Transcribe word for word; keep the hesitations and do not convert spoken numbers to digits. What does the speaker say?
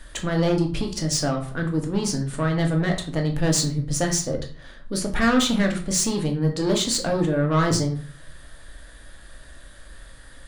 My lady piqued herself, and with reason, for I never met with any person who possessed it, was the power she had of perceiving the delicious odour arising